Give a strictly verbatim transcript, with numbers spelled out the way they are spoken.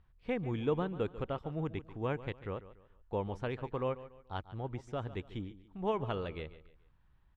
সেই মূল্যৱান দক্ষতাসমূহ দেখুওৱাৰ ক্ষেত্ৰত কৰ্মচাৰীসকলৰ আত্মবিশ্বাস দেখি বৰ ভাল লাগে।